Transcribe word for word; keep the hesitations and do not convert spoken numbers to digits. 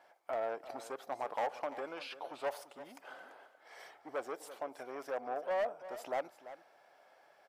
Äh, ich muss selbst nochmal draufschauen. Denis Krusowski, übersetzt von Theresia Mora, das Land